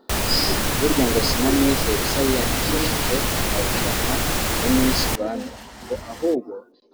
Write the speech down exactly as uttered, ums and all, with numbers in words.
Burya ngo si na Miss Elsa wiyandikishije mu marushanwa ya Miss Rwanda ngo ahubwo